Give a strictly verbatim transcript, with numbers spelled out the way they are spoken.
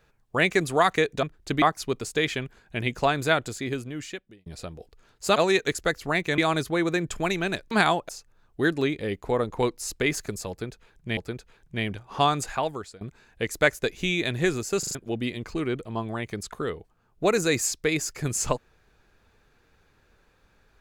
Rankin's rocket done to be boxed with the station, and he climbs out to see his new ship being assembled. Some Elliot expects Rankin to be on his way within twenty minutes. Somehow, weirdly, a quote-unquote space consultant named, named Hans Halverson expects that he and his assistant will be included among Rankin's crew. What is a space consultant?